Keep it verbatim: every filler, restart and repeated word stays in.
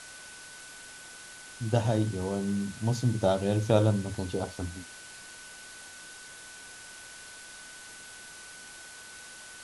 ده حقيقي، هو الموسم بتاع الريال فعلا ما كانش احسن حاجه.